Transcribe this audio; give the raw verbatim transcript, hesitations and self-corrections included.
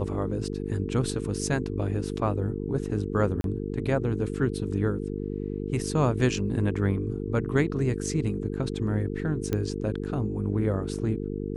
of harvest, and Joseph was sent by his father with his brethren to gather the fruits of the earth. He saw a vision in a dream, but greatly exceeding the customary appearances that come when we are asleep.